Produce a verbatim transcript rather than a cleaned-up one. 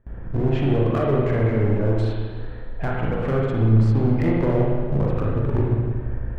The issue of other treasury notes after the first of the ensuing April was perfectly